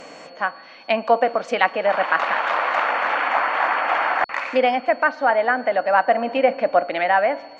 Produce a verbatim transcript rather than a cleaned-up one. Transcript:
Está en COPE por si la quiere repasar. Miren, este paso adelante lo que va a permitir es que por primera vez